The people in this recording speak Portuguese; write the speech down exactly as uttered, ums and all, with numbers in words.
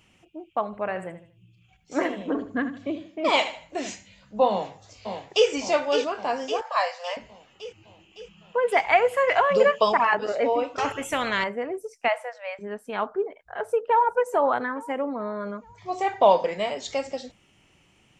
Um pão, por exemplo. Sim. É. Bom, existem algumas vantagens a mais, né? Pois é, isso é Do engraçado. Esses profissionais, eles esquecem às vezes, assim, a opinião, assim, que é uma pessoa, né? Um ser humano. Você é pobre, né? Esquece que a gente